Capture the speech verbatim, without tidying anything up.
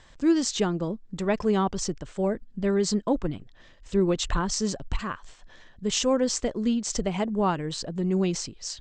Through this jungle, directly opposite the fort, there is an opening, through which passes a path, the shortest that leads to the headwaters of the Nueces.